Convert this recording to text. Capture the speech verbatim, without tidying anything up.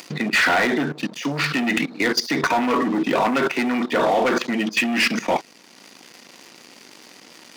entscheidet die zuständige Ärztekammer über die Anerkennung der arbeitsmedizinischen Fachrichtung.